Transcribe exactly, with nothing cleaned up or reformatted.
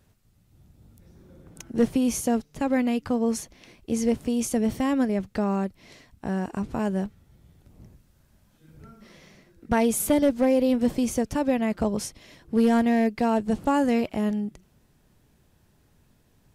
The Feast of Tabernacles is the feast of the family of God, uh, our Father. By celebrating the Feast of Tabernacles, we honor God the Father and